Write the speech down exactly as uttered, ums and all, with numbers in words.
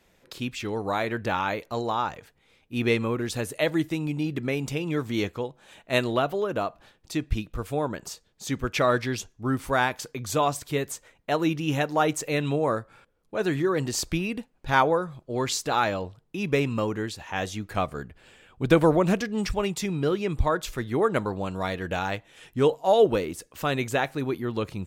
keeps your ride or die alive. eBay Motors has everything you need to maintain your vehicle and level it up to peak performance. Superchargers, roof racks, exhaust kits, L E D headlights, and more. Whether you're into speed, power, or style, eBay Motors has you covered. With over one hundred twenty-two million parts for your number one ride or die, you'll always find exactly what you're looking